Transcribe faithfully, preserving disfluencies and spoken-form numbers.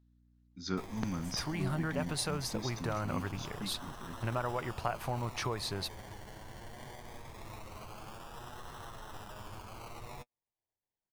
three hundred episodes that we've done over the years. And no matter what your platform of choice is,